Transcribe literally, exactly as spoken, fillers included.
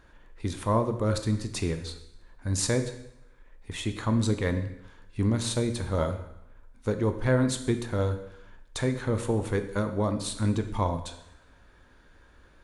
His father burst into tears and said, "If she comes again, you must say to her that your parents bid her take her forfeit at once and depart."